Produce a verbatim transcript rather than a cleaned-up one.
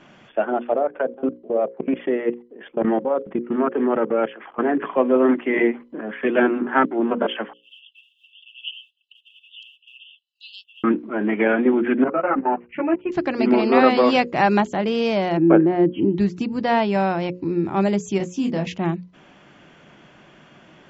صحنه فرار کردن و پلیس اسلام آباد دیپلمات ما را به شفاخانه انتقال دادن که فعلا هم اونها در شفاخانه نگرانی وجود نداره. اما شما چی فکر میکنید؟ یک مسئله دوستی بوده یا یک عامل سیاسی داشته؟